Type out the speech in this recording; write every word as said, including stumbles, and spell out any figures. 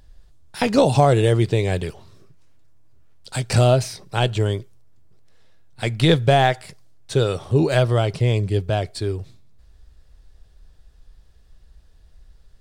I go hard at everything I do. I cuss, I drink, I give back to whoever I can give back to.